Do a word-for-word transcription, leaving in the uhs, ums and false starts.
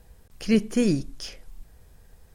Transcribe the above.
kritik